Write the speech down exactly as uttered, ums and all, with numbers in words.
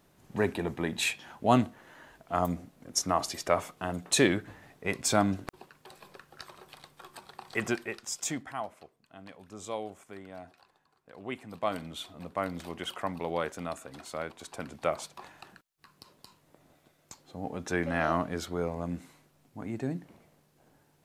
regular bleach. One, um, it's nasty stuff, and two, it, um, it, it's too powerful, and it'll dissolve the, uh, it'll weaken the bones, and the bones will just crumble away to nothing, so it just turn to dust. So what we'll do now is we'll, um, what are you doing?